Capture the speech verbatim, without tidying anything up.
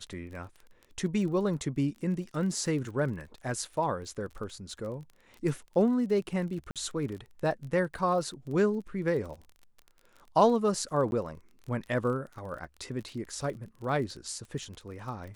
enough to be willing to be in the unsaved remnant as far as their persons go, if only they can be persuaded that their cause will prevail. All of us are willing, whenever our activity excitement rises sufficiently high,